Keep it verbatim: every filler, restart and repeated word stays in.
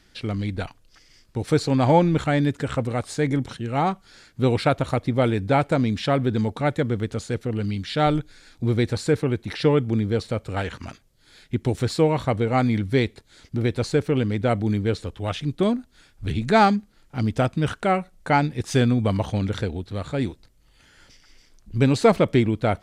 של המידע. פרופסור נהון מכהנת כחברת סגל בחירה וראשת החטיבה לדאטה, ממשל ודמוקרטיה בבית הספר לממשל ובבית הספר לתקשורת באוניברסיטת רייכמן. היא פרופסורה חברה נלווית בבית הספר למידע באוניברסיטת וושינגטון, והיא גם עמיתת מחקר כאן אצלנו במכון לחירות והחיות. בנוסף לפעילות